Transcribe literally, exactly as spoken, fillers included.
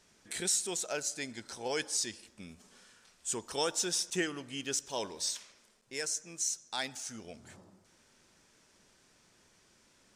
Christus als den Gekreuzigten zur Kreuzestheologie des Paulus. Erstens Einführung.